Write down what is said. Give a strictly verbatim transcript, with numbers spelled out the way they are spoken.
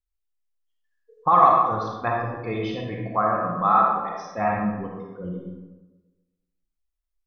Part of the specification required a bar to extend vertically.